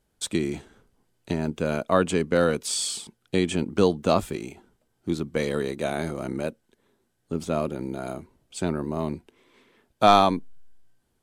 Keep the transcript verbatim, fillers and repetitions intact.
and uh, R J Barrett's agent Bill Duffy, who's a Bay Area guy who I met, lives out in uh, San Ramon. Um,